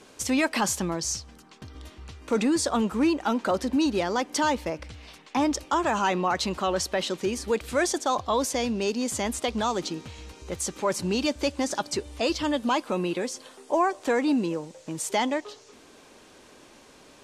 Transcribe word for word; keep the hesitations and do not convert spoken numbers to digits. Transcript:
to your customers. Produce on green uncoated media like Tyvek and other high-margin color specialties with versatile O S E MediaSense technology that supports media thickness up to eight hundred micrometers or thirty mil in standard,